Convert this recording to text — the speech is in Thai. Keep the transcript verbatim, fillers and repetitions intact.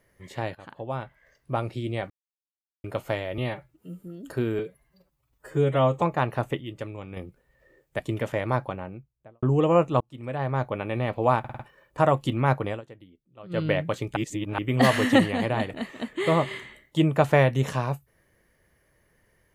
ใช่ครับเพราะว่าบางทีเนี่ยกาแฟเนี่ยคือคือเราต้องการคาเฟอีนจำนวนหนึ่งแต่กินกาแฟมากกว่านั้นแต่เรารู้แล้วว่าเรากินไม่ได้มากกว่านั้นแน่ๆเพราะว่าถ้าเรากินมากกว่านี้เราจะดีดเราจะแบกวอชิงตันดีซีวิ่งรอบเวอร์จิเนียให้ได้เนี่ยก็กินกาแฟดีคราฟ